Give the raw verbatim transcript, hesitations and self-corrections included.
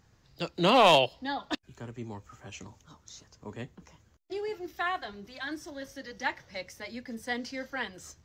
No. No. You gotta be more professional. Oh, shit. Okay? Okay. Can you even fathom the unsolicited deck pics that you can send to your friends?